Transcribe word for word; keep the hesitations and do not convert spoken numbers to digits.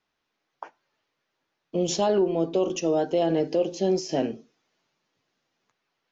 Unzalu motortxo batean etortzen zen.